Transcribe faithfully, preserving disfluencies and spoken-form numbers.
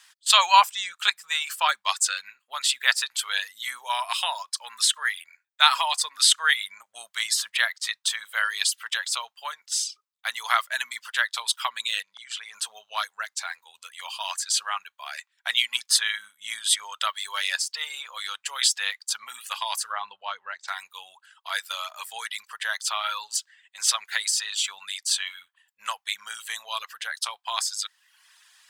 So, after you click the fight button, once you get into it, you are a heart on the screen. That heart on the screen will be subjected to various projectile points, and you'll have enemy projectiles coming in, usually into a white rectangle that your heart is surrounded by. And you need to use your W A S D or your joystick to move the heart around the white rectangle, either avoiding projectiles. In some cases, you'll need to not be moving while a projectile passes